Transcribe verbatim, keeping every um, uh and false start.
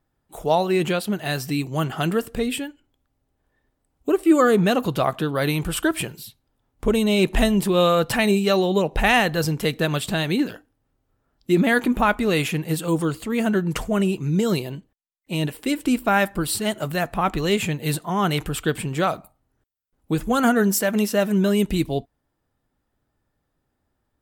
quality adjustment as the one hundredth patient? What if you are a medical doctor writing prescriptions? Putting a pen to a tiny yellow little pad doesn't take that much time either. The American population is over three hundred twenty million, and fifty-five percent of that population is on a prescription drug. With one hundred seventy-seven million people,